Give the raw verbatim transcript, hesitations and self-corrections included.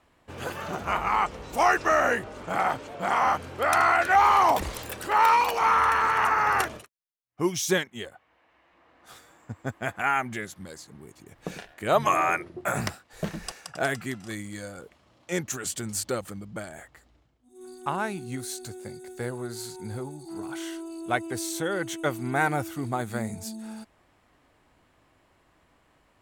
Fight me! Uh, uh, uh, no! Colin! Who sent you? I'm just messing with you. Come on. I keep the uh, interesting stuff in the back. I used to think there was no rush, like the surge of mana through my veins.